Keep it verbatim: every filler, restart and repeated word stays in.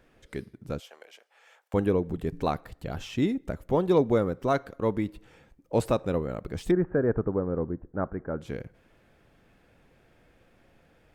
keď začneme, že v pondelok bude tlak ťažší, tak v pondelok budeme tlak robiť, ostatné robíme napríklad štyri série, toto budeme robiť napríklad, že